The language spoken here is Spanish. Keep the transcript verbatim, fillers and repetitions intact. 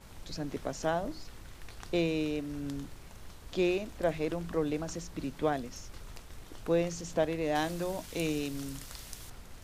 tus antepasados, eh, que trajeron problemas espirituales. Puedes estar heredando eh,